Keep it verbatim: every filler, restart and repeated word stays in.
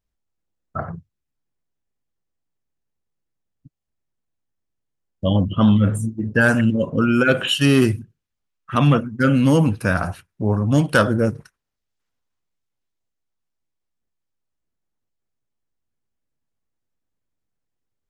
هو محمد زيدان ما اقولكش. محمد زيدان ممتع في الكورة، ممتع بجد.